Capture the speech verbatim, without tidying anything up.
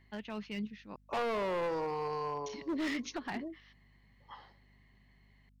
的照片，就说哦，就还